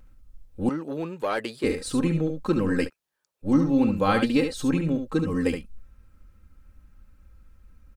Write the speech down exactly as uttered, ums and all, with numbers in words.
உள்ஊன் வாடிய சுரிமூக்கு நொள்ளை. உள்ஊன் வாடிய சுரிமூக்கு நொள்ளை.